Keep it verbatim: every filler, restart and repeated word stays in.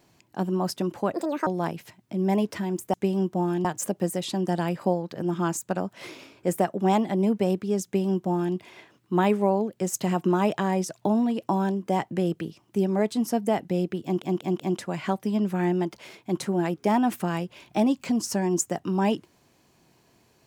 are the most important in your whole life. And many times that being born, that's the position that I hold in the hospital, is that when a new baby is being born, my role is to have my eyes only on that baby, the emergence of that baby and, and, and into a healthy environment, and to identify any concerns that might